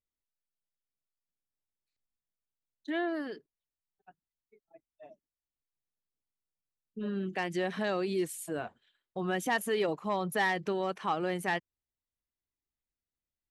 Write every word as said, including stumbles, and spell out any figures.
就是嗯，感觉很有意思。我们下次有空再多讨论一下。